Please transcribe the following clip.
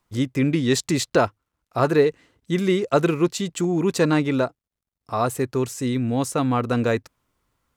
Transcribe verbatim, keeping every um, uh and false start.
ಈ ತಿಂಡಿ ಎಷ್ಟ್ ಇಷ್ಟ, ಆದ್ರೆ ಇಲ್ಲಿ ಅದ್ರ್ ರುಚಿ ಚೂರೂ ಚೆನಾಗಿಲ್ಲ. ಆಸೆ ತೋರ್ಸಿ ಮೋಸ ಮಾಡ್ದಂಗಾಯ್ತು.